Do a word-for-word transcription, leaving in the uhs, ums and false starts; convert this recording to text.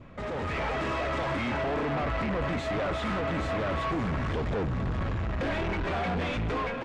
Y por martinoticias y noticias punto com.